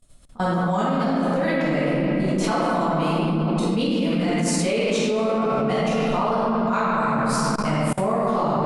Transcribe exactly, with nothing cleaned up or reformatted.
On the morning of the third day, he telephoned me to meet him at the stage door of Metropolitan Opera House at four o'clock.